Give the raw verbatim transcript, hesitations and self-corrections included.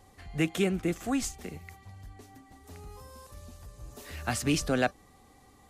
de quien te fuiste. ¿Has visto la